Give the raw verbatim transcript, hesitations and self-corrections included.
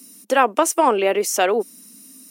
Drabbas vanliga ryssar